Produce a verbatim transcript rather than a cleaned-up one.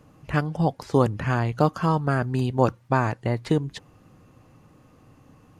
ทั้งหกส่วนท้ายก็เข้ามามีบทบาทและชื่นชม